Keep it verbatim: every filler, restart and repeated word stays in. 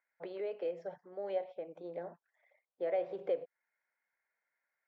pibe, que eso es muy argentino. Y ahora dijiste